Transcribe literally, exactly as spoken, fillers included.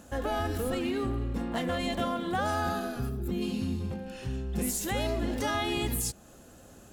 I burn for you, I know you don't love me. This flame will die, it's